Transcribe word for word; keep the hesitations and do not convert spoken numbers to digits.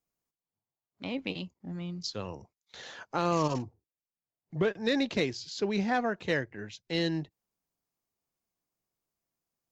Maybe. I mean. So, um, but in any case, so we have our characters, and